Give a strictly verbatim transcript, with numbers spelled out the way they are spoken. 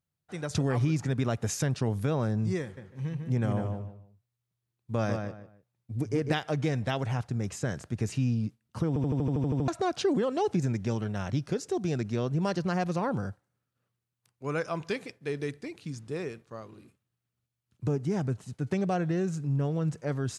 I think that's to where he's going to be like the central villain. Yeah. You know, you know but, but it, that again, that would have to make sense because he clearly, that's not true. We don't know if he's in the guild or not. He could still be in the guild. He might just not have his armor. Well, they, I'm thinking they, they think he's dead probably. But yeah, but the thing about it is no one's ever